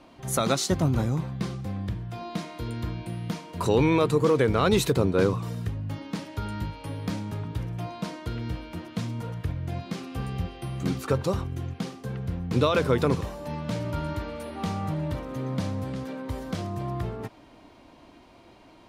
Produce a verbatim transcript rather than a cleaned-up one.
探してたんだよ。こんなところで何してたんだよ。ぶつかった？誰かいたのか？